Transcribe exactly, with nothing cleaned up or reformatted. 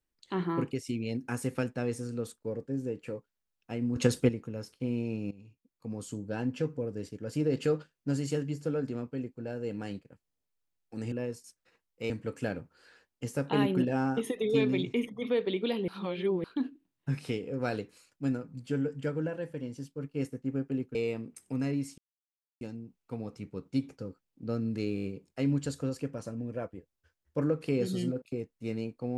Ajá. porque si bien hace falta a veces los cortes, de hecho, hay muchas películas que, como su gancho, por decirlo así, de hecho, no sé si has visto la última película de Minecraft, un ejemplo es ejemplo claro. Esta Ay, no. película Ese tipo de peli- tiene, ese tipo de películas les horror. ok, vale, bueno, yo, lo- yo hago las referencias porque este tipo de película, eh, una edición como tipo TikTok, donde hay muchas cosas que pasan muy rápido, por lo que eso es Ujú. lo que tiene como